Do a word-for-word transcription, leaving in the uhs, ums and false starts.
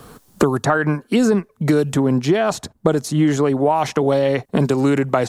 The retardant isn't good to ingest, but it's usually washed away and diluted by